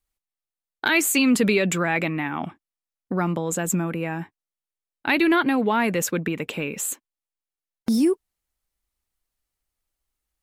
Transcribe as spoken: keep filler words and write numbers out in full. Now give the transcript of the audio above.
I seem to be a dragon now, rumbles Asmodia. I do not know why this would be the case. You